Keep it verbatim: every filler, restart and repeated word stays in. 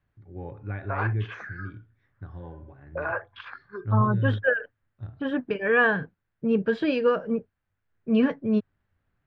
我来来一个群里，然后玩，然后哦，就呢，是啊、就是别人，你不是一个你你你